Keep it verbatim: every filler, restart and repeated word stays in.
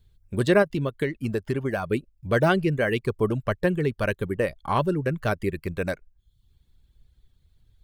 குஜராத்தி மக்கள் இந்த திருவிழாவை படாங் என்று அழைக்கப்படும் பட்டங்களைப் பறக்கவிட ஆவலுடன் காத்திருக்கின்றனர்.